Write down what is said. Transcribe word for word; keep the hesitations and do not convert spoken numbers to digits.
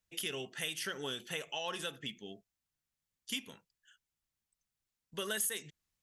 Kittle, pay Trent Williams, pay all these other people, keep him. But let's say